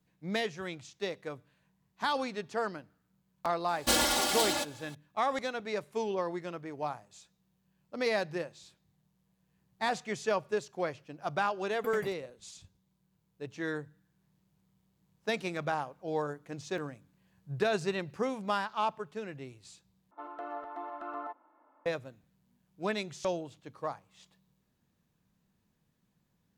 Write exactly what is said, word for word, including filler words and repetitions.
measuring stick of how we determine our life choices. And are we going to be a fool or are we going to be wise? Let me add this. Ask yourself this question about whatever it is that you're thinking about or considering. Does it improve my opportunities? Heaven, winning souls to Christ.